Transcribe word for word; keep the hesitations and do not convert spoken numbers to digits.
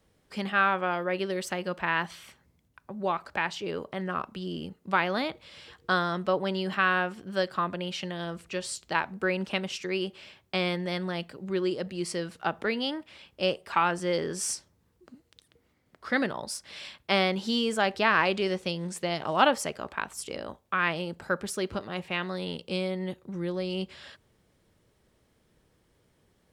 can have a regular psychopath walk past you and not be violent. Um, but when you have the combination of just that brain chemistry and then like really abusive upbringing, it causes criminals. And he's like, yeah, I do the things that a lot of psychopaths do. I purposely put my family in really